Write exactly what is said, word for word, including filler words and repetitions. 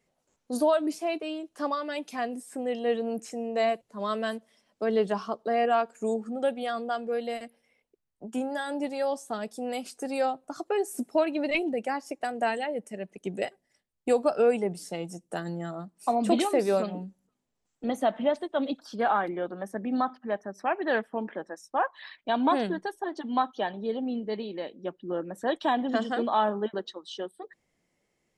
Zor bir şey değil. Tamamen kendi sınırların içinde, tamamen böyle rahatlayarak, ruhunu da bir yandan böyle dinlendiriyor, sakinleştiriyor. Daha böyle spor gibi değil de gerçekten derler ya terapi gibi. Yoga öyle bir şey cidden ya. Ama çok seviyorum. Musun? Mesela pilates ama ikili ayrılıyordu. Mesela bir mat pilates var, bir de reform pilates var. Yani mat hmm. pilates sadece mat, yani yeri minderiyle yapılıyor mesela. Kendi vücudunun ağırlığıyla çalışıyorsun.